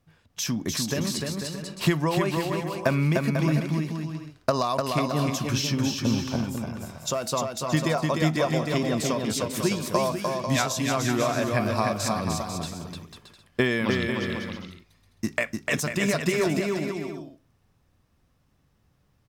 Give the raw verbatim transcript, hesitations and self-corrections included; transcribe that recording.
To extend heroic, amicably allow Cadian to pursue a new path. Så altså, det der, og det er der, hvor Cadian så bliver sat fri, og vi så senere hører, at han har sagt. Altså, det her, det er jo...